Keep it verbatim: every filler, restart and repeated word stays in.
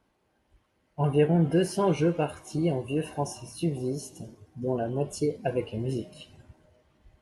Environ deux cents jeux-parties en vieux français subsistent, dont la moitié avec la musique.